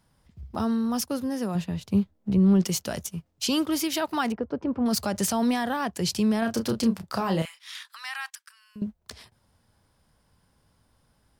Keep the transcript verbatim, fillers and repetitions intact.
am scos Dumnezeu așa, știi? Din multe situații. Și inclusiv și acum, adică tot timpul mă scoate sau mi-arată, știi? Mi-arată tot timpul cale. Mi-arată când...